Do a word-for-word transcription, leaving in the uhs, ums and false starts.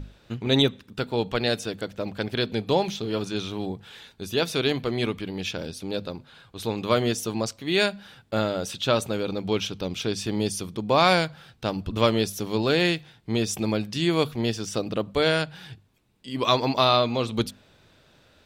У меня нет такого понятия, как там конкретный дом, что я вот здесь живу. То есть я все время по миру перемещаюсь. У меня там, условно, два месяца в Москве, э, сейчас, наверное, больше там шесть-семь месяцев в Дубае, там два месяца в эл эй, месяц на Мальдивах, месяц в Сан-Тропе, и, а, а, а может быть...